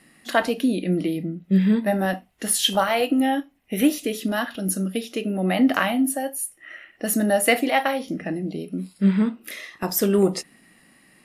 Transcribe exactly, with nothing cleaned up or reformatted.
Strategie im Leben. Mhm. Wenn man das Schweigen richtig macht und zum richtigen Moment einsetzt, dass man da sehr viel erreichen kann im Leben. Mhm. Absolut.